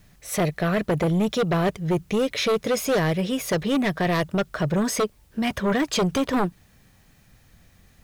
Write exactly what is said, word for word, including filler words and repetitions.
सरकार बदलने के बाद वित्तीय क्षेत्र से आ रही सभी नकारात्मक खबरों से मैं थोड़ा चिंतित हूँ।